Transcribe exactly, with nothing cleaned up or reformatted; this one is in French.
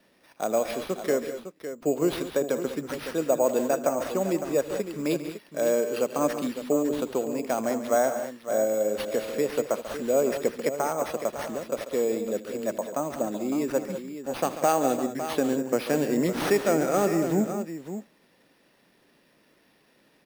Alors, c'est sûr que pour eux, c'est peut-être un peu plus difficile d'avoir de l'attention médiatique, mais euh, je pense qu'il faut se tourner quand même vers euh, ce que fait ce parti-là et ce que prépare ce parti-là, parce qu'il a pris de l'importance dans les appuis. On s'en reparle en début de semaine prochaine, Rémi. C'est un rendez-vous.